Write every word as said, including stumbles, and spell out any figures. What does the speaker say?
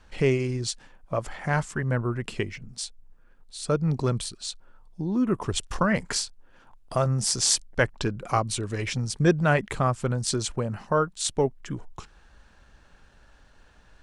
haze of half-remembered occasions, sudden glimpses, ludicrous pranks, unsuspected observations, midnight confidences when heart spoke to